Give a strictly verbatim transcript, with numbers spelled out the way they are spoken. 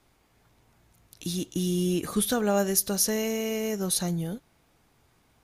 Y, y justo hablaba de esto hace dos años